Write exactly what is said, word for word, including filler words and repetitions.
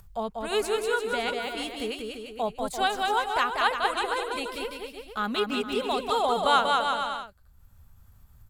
অপ্রয়োজনীয় ব্যাগ ফ্রিতে অপচয় হওয়া টাকার পরিমাণ দেখে আমি রীতিমতো অবাক!